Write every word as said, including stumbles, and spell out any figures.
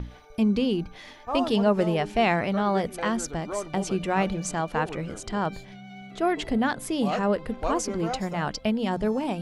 Indeed, thinking over the affair in all its aspects as he dried himself after his tub, George could not see how it could possibly turn out any other way.